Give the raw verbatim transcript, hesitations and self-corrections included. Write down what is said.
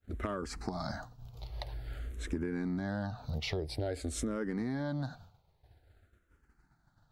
the power supply. Let's get it in there, make sure it's nice and snug and in.